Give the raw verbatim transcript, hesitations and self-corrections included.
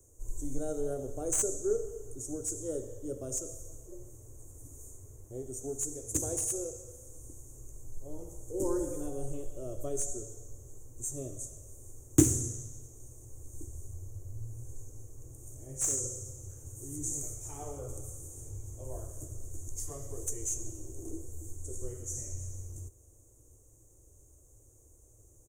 So you can either have a bicep grip. This works, yeah, yeah, bicep. Okay, this works against bicep. Um, or you can have a hand, uh, vice grip, just hands. Okay, so we're using the power of our trunk rotation to break his hand.